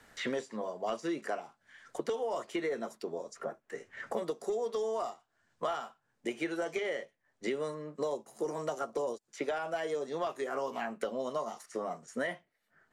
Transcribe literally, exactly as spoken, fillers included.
示すのはまずいから、言葉はきれいな言葉を使って、今度行動は、まあ、できるだけ自分の心の中と違わないようにうまくやろうなんて思うのが普通なんですね。